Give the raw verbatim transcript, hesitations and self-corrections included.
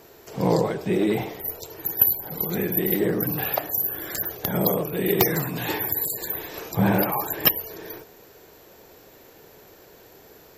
All right, there. All right, there, and all there, and wow.